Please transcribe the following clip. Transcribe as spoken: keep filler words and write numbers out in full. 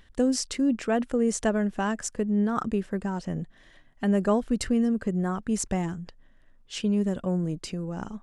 Those two dreadfully stubborn facts could not be forgotten, and the gulf between them could not be spanned. She knew that only too well.